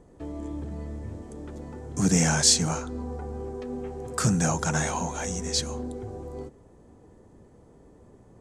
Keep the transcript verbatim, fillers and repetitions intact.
腕や足は組んでおかない方がいいでしょう。